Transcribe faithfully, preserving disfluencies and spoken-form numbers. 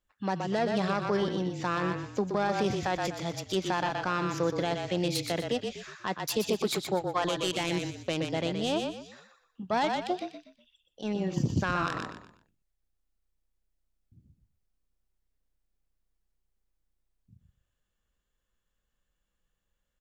मतलब यहाँ कोई इंसान सुबह से सज धज के सारा काम सोच रहा है, फिनिश करके अच्छे से कुछ क्वालिटी टाइम स्पेंड करेंगे, बट इंसान